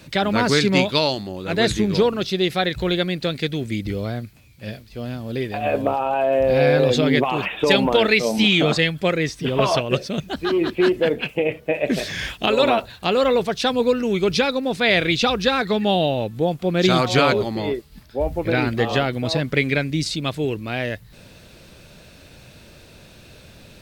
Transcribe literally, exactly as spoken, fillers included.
Caro da Massimo, quel di Como, da adesso quel un giorno Como. Ci devi fare il collegamento anche tu video, eh? Eh, volete, no? eh, ma, eh, eh, lo so che va, tu insomma, sei un po' restio, insomma. sei un po' restio, no, lo so, lo so. Sì, sì, perché allora, allora lo facciamo con lui, con Giacomo Ferri. Ciao Giacomo, buon pomeriggio. Ciao Giacomo. Sì, buon pomeriggio. Grande Giacomo, no. Sempre in grandissima forma, eh.